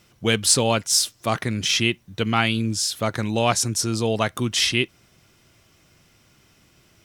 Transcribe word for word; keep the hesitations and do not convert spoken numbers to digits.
websites, fucking shit, domains, fucking licenses, all that good shit.